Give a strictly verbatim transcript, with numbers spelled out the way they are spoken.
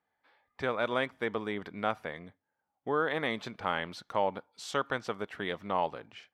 till at length they believed nothing, were in ancient times called serpents of the tree of knowledge.